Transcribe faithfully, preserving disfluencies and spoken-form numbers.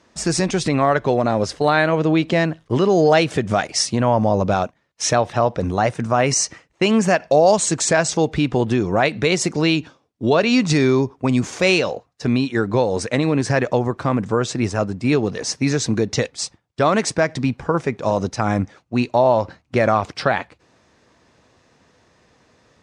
This interesting article when I was flying over the weekend, little life advice. You know, I'm all about self-help and life advice, things that all successful people do, right? Basically, what do you do when you fail to meet your goals? Anyone who's had to overcome adversity has had to deal with this. These are some good tips. Don't expect to be perfect all the time. We all get off track.